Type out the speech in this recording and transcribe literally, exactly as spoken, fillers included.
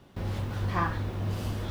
ค่ะ